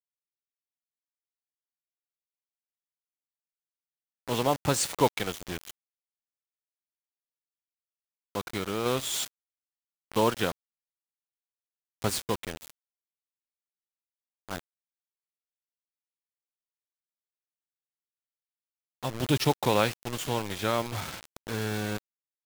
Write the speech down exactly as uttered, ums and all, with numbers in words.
O zaman Pasifik Okyanusu diyoruz. Bakıyoruz. Doğru cevap. Pasifik Okyanusu. Aynen. Abi bu da çok kolay. Bunu sormayacağım. Ee,